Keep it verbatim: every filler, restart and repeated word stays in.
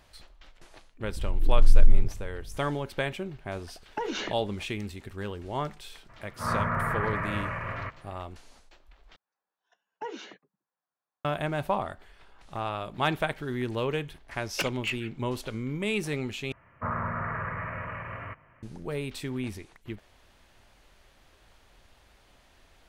Redstone Flux, that means there's thermal expansion, has all the machines you could really want, except for the um, uh, M F R. Uh, Mine Factory Reloaded has some of the most amazing machines. Way too easy. You